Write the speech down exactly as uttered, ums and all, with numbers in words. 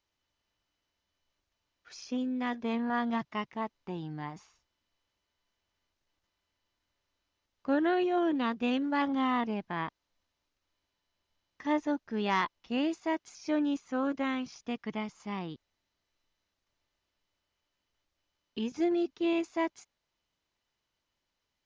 不審な電話がかかっています。このような電話があれば、家族や警察署に相談してください。泉警察